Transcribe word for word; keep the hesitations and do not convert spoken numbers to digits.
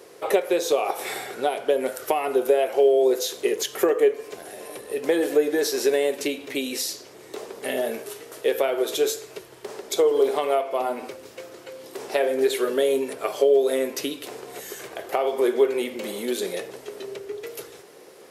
Cut this off. Not been fond of that hole. It's it's crooked. Admittedly, this is an antique piece, and if I was just totally hung up on having this remain a whole antique, I probably wouldn't even be using it.